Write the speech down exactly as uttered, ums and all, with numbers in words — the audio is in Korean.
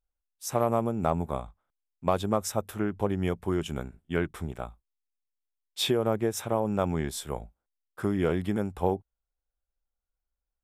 살아남은 나무가 마지막 사투를 벌이며 보여주는 열풍이다. 치열하게 살아온 나무일수록 그 열기는 더욱